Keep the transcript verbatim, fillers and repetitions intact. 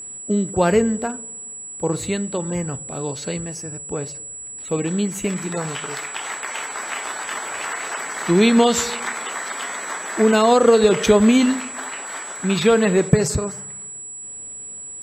un cuarenta por ciento menos pagó seis meses después, sobre mil cien kilómetros. Tuvimos un ahorro de ocho mil millones de pesos